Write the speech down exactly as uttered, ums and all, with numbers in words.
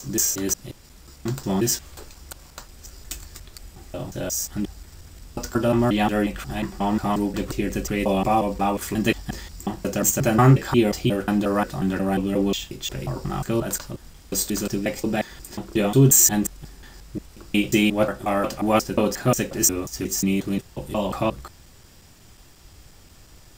This is one. This. So that's and Cardamar Yandari and Hong Kong will here the trade of our power from the that are set on here here and the right on the right where will trade or now go let's go just to back back the goods and we see what are what the code concept is to its need with all